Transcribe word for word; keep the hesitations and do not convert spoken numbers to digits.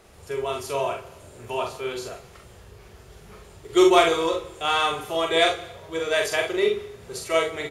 to one side and vice versa. A good way to um, find out whether that's happening, the stroke